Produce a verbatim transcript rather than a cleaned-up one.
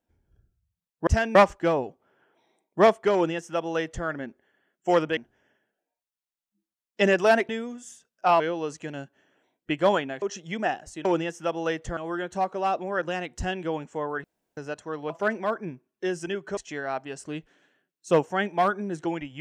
ten rough go. Rough go in the N C double A tournament for the Big. In Atlantic news, Loyola's going to be going next. Coach at UMass, you know, in the N C double A tournament. We're going to talk a lot more Atlantic ten going forward because that's where Frank Martin is the new coach here, obviously. So Frank Martin is going to